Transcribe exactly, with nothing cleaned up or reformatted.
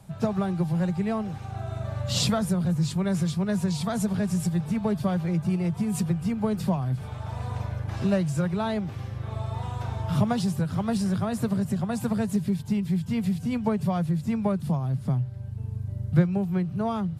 טוב לנגוף בחלק עליון. שבע עשרה וחצי, שמונה עשרה, שמונה עשרה, שבע עשרה וחצי, שבע עשרה נקודה חמש, שמונה עשרה, שבע עשרה נקודה חמש. לגס, רגליים. חמש עשרה, חמש עשרה, חמש עשרה וחצי, חמש עשרה וחצי, חמש עשרה, חמש עשרה, חמש עשרה נקודה חמש, חמש עשרה נקודה חמש. ומובמנט נועה.